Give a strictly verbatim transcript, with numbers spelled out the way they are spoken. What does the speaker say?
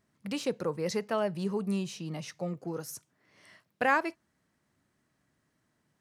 když je pro věřitele výhodnější než konkurz. Právě